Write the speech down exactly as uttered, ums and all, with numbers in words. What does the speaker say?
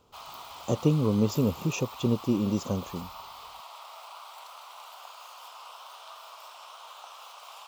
I think we're missing a huge opportunity in this country.